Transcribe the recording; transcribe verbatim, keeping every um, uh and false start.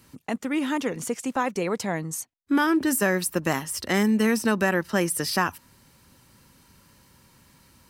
and three hundred sixty-five day returns. Mom deserves the best, and there's no better place to shop.